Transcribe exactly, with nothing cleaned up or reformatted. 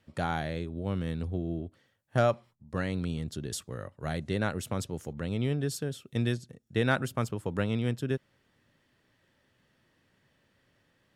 guy, woman who helped bring me into this world, right? They're not responsible for bringing you in this, in this. They're not responsible for bringing you into this.